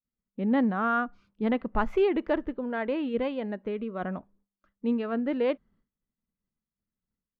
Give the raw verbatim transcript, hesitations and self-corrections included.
என்னென்னா, எனக்கு பசி எடுக்கிறதுக்கு முன்னாடியே இறை என்னை தேடி வரணும். நீங்கள் வந்து லேட்